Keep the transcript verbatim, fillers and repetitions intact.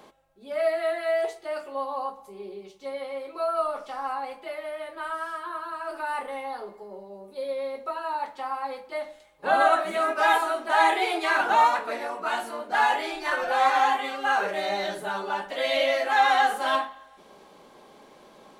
Jeszcze chłopcy, ścimoczajte na гарелку, вибачайте. Ох, люба судариня, ох, люба судариня, вдарила, врезала три рази.